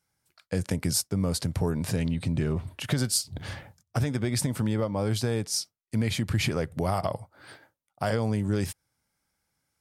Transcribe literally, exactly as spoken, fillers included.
I think is the most important thing you can do, because it's, I think the biggest thing for me about Mother's Day, it's, it makes you appreciate like, wow, I only really